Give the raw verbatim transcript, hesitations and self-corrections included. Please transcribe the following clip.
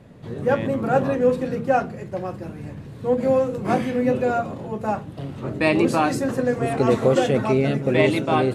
ये अपनी बरादरी में उसके लिए क्या इकदाम कर रही है, क्योंकि वो भारतीय नौयत का वो था। पहली बात सिलसिले में कोशिश की है पहली बात